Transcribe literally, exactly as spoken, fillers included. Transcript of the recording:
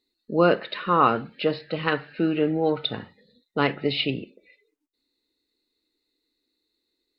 worked hard just to have food and water, like the sheep.